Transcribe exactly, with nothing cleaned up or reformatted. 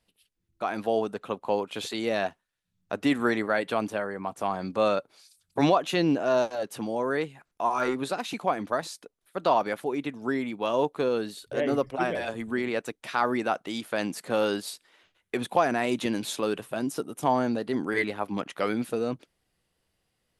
got involved with the club culture. So yeah, I did really rate John Terry in my time. But from watching uh, Tomori, I was actually quite impressed for Derby. I thought he did really well because yeah, another player yeah. who really had to carry that defense because it was quite an aging and slow defense at the time. They didn't really have much going for them.